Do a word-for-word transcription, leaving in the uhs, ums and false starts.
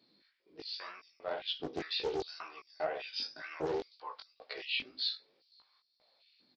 Designing various potential landing areas and other important locations.